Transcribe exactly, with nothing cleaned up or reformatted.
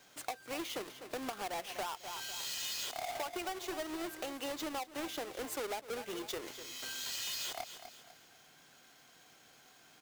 operation in Maharashtra. forty-one sugar mills engage in operation in Solapur region.